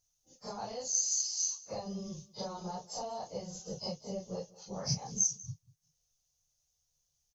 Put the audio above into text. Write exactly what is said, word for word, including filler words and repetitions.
Goddess Gandamata is depicted with four hands.